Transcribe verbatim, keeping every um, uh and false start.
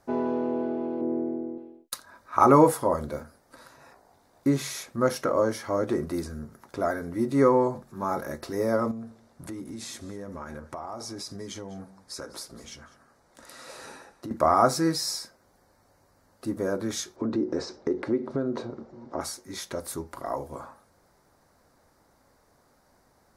Hallo Freunde, ich möchte euch heute in diesem kleinen Video mal erklären, wie ich mir meine Basismischung selbst mische. Die Basis, die werde ich und das Equipment, was ich dazu brauche.